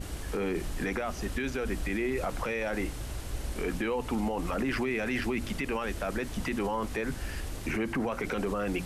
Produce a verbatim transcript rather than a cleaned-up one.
Euh, les gars, c'est deux heures de télé. Après, allez, euh, dehors tout le monde. Allez jouer, allez jouer. Quittez devant les tablettes, quittez devant un tel. Je ne vais plus voir quelqu'un devant un écran.